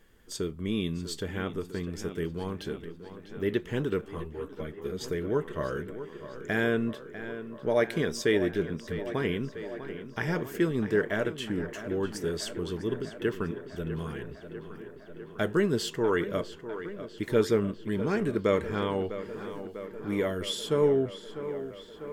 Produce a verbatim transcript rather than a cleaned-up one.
of means to have the things that they wanted. They depended upon work like this. They worked hard. And while I can't say they didn't complain, I have a feeling their attitude towards this was a little bit different than mine. I bring this story up because I'm reminded about how we are so